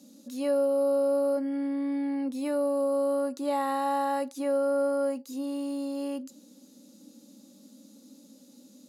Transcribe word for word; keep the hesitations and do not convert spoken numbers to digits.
gyun gyu gya gyu gi